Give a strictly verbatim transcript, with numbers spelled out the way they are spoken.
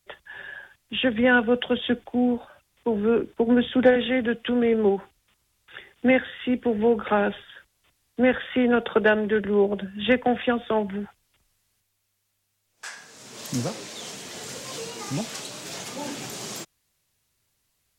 je viens à votre secours pour, pour me soulager de tous mes maux. Merci pour vos grâces. Merci Notre-Dame de Lourdes. J'ai confiance en vous. On y va ? Bon.